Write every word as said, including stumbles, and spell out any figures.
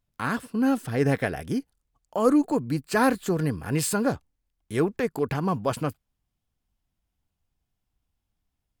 आफ्ना फाइदाका लागि अरूको विचार चोर्ने मानिससँग एउटै कोठामा बस्न